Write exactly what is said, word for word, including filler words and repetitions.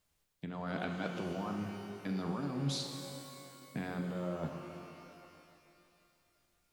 You know, I, I met the one in the rooms, and uh,